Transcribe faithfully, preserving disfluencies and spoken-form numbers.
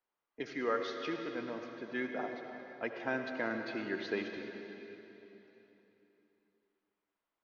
If you are stupid enough to do that, I can't guarantee your safety.